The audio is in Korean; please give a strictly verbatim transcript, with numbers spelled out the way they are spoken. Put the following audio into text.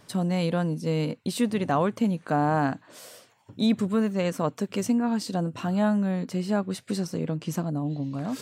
전에 이런 이제 이슈들이 나올 테니까 이 부분에 대해서 어떻게 생각하시라는 방향을 제시하고 싶으셔서 이런 기사가 나온 건가요?